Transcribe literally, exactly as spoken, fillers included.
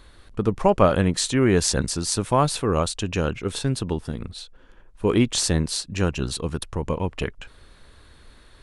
But the proper and exterior senses suffice for us to judge of sensible things, for each sense judges of its proper object.